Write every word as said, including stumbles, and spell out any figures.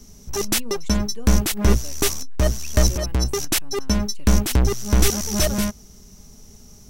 Miłość do Witkowego zawsze była naznaczona cierpieniem.